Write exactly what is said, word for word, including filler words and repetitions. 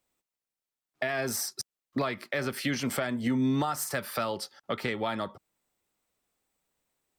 as like as a Fusion fan, you must have felt, okay, why not?